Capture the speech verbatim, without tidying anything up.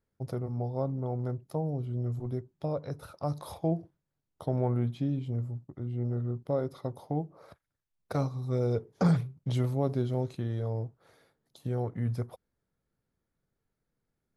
monter le moral, mais en même temps, je ne voulais pas être accro, comme on le dit, je ne veux, je ne veux pas être accro, car euh, je vois des gens qui ont, qui ont eu des